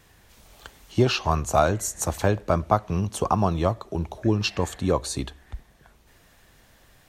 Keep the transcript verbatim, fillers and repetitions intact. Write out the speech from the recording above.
Hirschhornsalz zerfällt beim Backen zu Ammoniak und Kohlenstoffdioxid.